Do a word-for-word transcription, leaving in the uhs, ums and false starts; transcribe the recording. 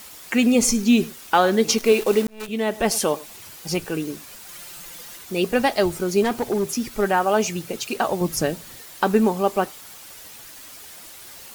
Klidně si jdi, ale nečekej ode mě jediné peso, řekl jí. Nejprve Eufrozina po ulicích prodávala žvíkačky a ovoce, aby mohla platit